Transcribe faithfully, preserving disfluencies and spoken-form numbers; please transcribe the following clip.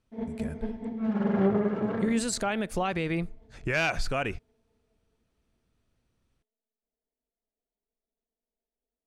again. You're using Scotty McFly, baby. Yeah, Scotty.